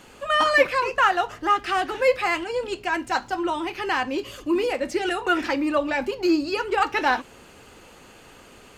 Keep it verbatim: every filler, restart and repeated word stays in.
มาเลยค่ะตายแล้วราคาก็ไม่แพงแล้วยังมีการจัดจำลองให้ขนาดนี้อุ้ยไม่อยากจะเชื่อเลยว่าเมืองไทยมีโรงแรมที่ดีเยี่ยมยอดขนาด